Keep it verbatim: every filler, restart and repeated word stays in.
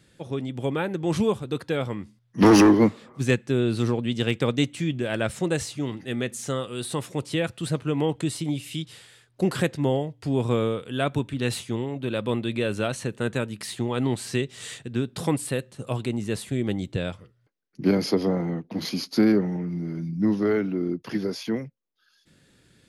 Ronny Broman. Bonjour, docteur. Bonjour. Vous êtes aujourd'hui directeur d'études à la Fondation Médecins Sans Frontières. Tout simplement, que signifie concrètement pour euh, la population de la bande de Gaza cette interdiction annoncée de trente-sept organisations humanitaires? Bien, ça va consister en une nouvelle privation